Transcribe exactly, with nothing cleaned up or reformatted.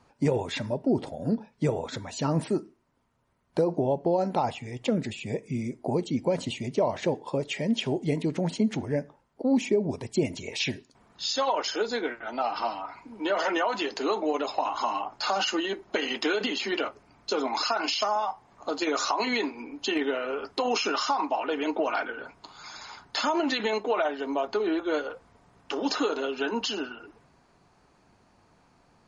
有什么不同，有什么相似？德国波恩大学政治学与国际关系学教授和全球研究中心主任辜学武的见解是：肖驰这个人呢、啊，哈，你要是了解德国的话，哈，他属于北德地区的这种汉莎，呃，这个航运，这个都是汉堡那边过来的人。他们这边过来的人吧，都有一个独特的人质